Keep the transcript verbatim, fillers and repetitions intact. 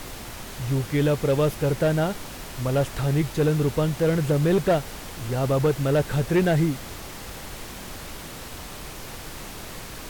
यूकेला प्रवास करताना मला स्थानिक चलन रूपांतरण जमेल का याबाबत मला खात्री नाही.